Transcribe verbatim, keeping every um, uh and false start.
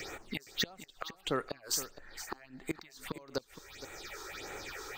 is just after S, and it is for the